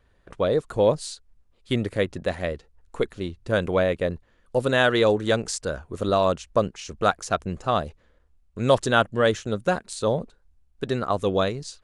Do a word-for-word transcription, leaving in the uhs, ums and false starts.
That way, of course. He indicated the head, quickly turned away again, of an airy old youngster with a large bunch of black satin tie. Not in admiration of that sort, but in other ways.